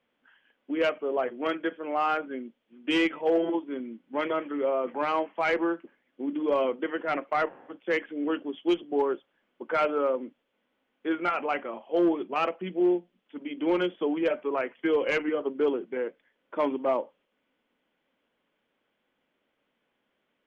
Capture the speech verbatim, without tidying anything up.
we have to like run different lines and dig holes and run under uh, ground fiber. We do uh, different kind of fiber checks and work with switchboards because um, it's not like a whole lot of people to be doing this, so we have to like fill every other billet that comes about.